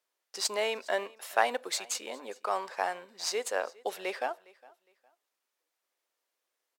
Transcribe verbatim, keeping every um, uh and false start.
Dus neem een fijne positie in. Je kan gaan zitten of liggen.